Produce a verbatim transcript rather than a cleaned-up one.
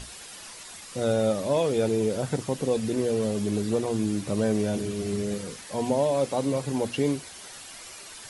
اه آه، يعني اخر فترة الدنيا بالنسبة لهم تمام يعني. هم اه اتعادلوا اخر ماتشين،